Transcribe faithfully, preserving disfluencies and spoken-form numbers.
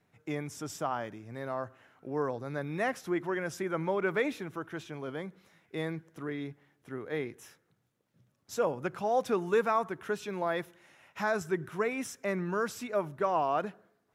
in society and in our world. And then next week, we're going to see the motivation for Christian living in three through eight. So, the call to live out the Christian life has the grace and mercy of God